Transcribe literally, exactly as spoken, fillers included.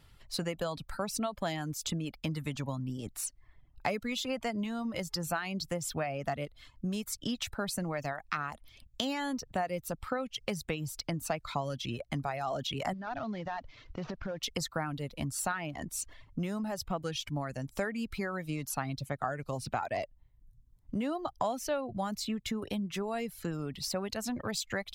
so they build personal plans to meet individual needs. I appreciate that Noom is designed this way, that it meets each person where they're at, and that its approach is based in psychology and biology. And not only that, this approach is grounded in science. Noom has published more than thirty peer-reviewed scientific articles about it. Noom also wants you to enjoy food, so it doesn't restrict